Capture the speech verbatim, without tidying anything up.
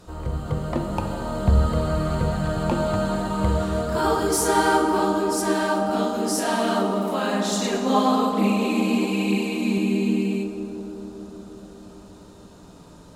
Колесо, колесо, колесо, ваше Бог.